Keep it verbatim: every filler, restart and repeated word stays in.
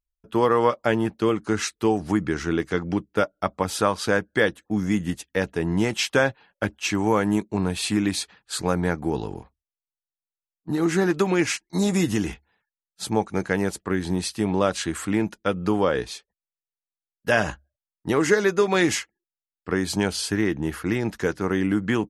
которого они только что выбежали, как будто опасался опять увидеть это нечто, от чего они уносились, сломя голову. «Неужели, думаешь, не видели?» — смог, наконец, произнести младший Флинт, отдуваясь. «Да, неужели, думаешь...» — произнес средний Флинт, который любил